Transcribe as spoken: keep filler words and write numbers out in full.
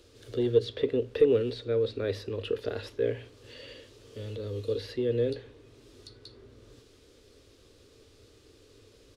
I believe it's Penguin, so that was nice and ultra fast there. And uh, we go to C N N.